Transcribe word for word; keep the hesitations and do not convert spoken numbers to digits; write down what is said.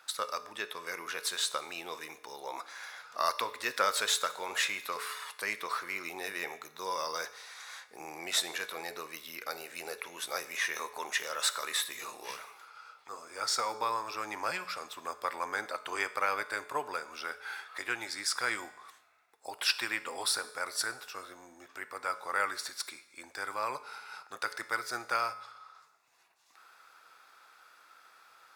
A bude to, veru, že cesta mínovým polom. A to, kde tá cesta končí, to v tejto chvíli neviem kto, ale myslím, že to nedovidí ani Vinetu z najvyššieho končiara skalistých hôr. No, ja sa obávam, že oni majú šancu na parlament a to je práve ten problém, že keď oni získajú od štyri do osem percent, čo mi prípada ako realistický interval, no tak tie percentá